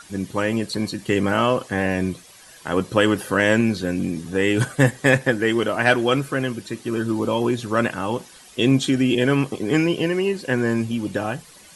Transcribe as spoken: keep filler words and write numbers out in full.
been playing it since it came out, and I would play with friends, and they they would. I had one friend in particular who would always run out into the in, in the enemies, and then he would die.